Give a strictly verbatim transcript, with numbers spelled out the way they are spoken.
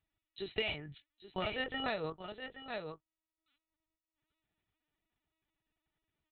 Just Dance. Just ¿Conoces este juego? ¿Conoces este juego?